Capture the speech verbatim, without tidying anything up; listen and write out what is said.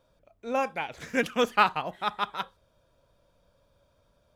เลิศอะไดโนเสาร์